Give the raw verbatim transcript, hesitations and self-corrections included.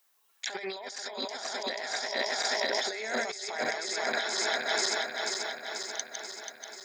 Having lost contact, the player must find out